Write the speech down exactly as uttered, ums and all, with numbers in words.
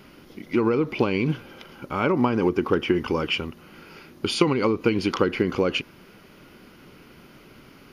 you know, rather plain. I don't mind that with the Criterion Collection. There's so many other things in Criterion Collection.